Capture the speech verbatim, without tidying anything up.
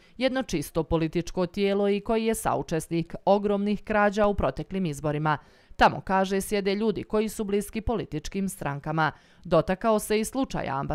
jedno čisto političko tijelo i koji je saučesnik ogromnih krađa u proteklim izborima. Tamo, kaže, sjede ljudi koji su bliski političkim strankama. Dotakao se i slučaja ambasadora